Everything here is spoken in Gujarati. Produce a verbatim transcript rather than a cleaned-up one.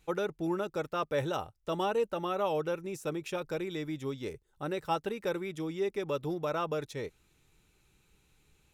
ઓર્ડર પૂર્ણ કરતા પહેલા, તમારે તમારા ઓર્ડરની સમીક્ષા કરી લેવી જોઈએ અને ખાતરી કરવી જોઈએ કે બધું બરાબર છે.